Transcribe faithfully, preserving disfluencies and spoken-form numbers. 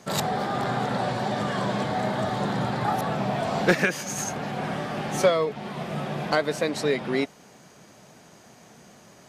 So, I've essentially agreed.